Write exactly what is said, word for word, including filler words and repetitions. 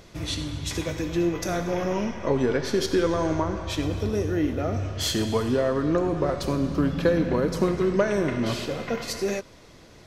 She, you still got that Jewel tie going on? Oh yeah, that shit still on, man. Shit, what the lit read, dog? Shit, boy, you already know about twenty-three K, boy. That's twenty-three bands, man. Shit, I thought you still had